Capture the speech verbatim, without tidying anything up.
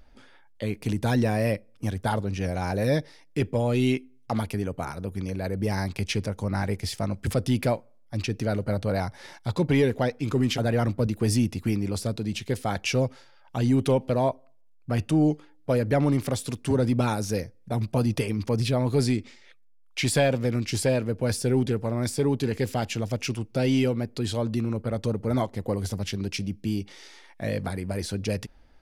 è che l'Italia è in ritardo in generale e poi a macchia di leopardo, quindi le aree bianche eccetera, con aree che si fanno più fatica a incentivare l'operatore a, a coprire. Qua incomincia ad arrivare un po' di quesiti, quindi lo Stato dice: che faccio? Aiuto, però vai tu, poi abbiamo un'infrastruttura di base da un po' di tempo, diciamo così, ci serve, non ci serve, può essere utile, può non essere utile, che faccio? La faccio tutta io, metto i soldi in un operatore oppure no, che è quello che sta facendo C D P, eh, vari, vari soggetti.